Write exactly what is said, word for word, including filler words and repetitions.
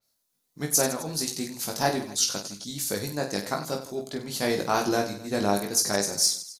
Mit seiner umsichtigen Verteidigungsstrategie verhindert der kampferprobte Michael Adler die Niederlage des Kaisers.